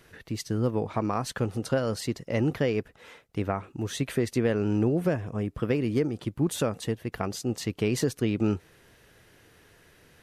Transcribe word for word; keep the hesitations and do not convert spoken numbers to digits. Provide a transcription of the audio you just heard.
De steder, hvor Hamas koncentrerede sit angreb, det var musikfestivalen Nova og i private hjem i kibbutzer tæt ved grænsen til Gazastriben.